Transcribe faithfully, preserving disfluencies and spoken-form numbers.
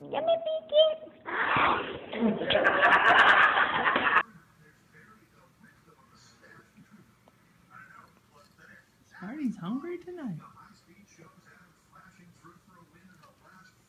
Ya me piqué. Artie's hungry tonight.